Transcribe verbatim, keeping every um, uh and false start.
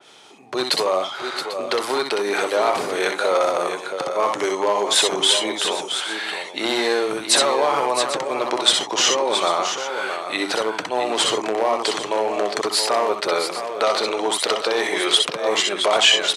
Битва Давида і Голіафа, яка приваблює увагу всього світу. І ця увага, вона повинна бути сфокусована, і треба по-новому сформувати, по-новому представити, дати нову стратегію, справжнє бачення.